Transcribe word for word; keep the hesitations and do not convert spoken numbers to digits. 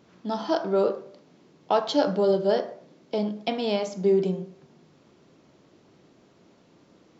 Northolt Road Orchard Boulevard and M A S Building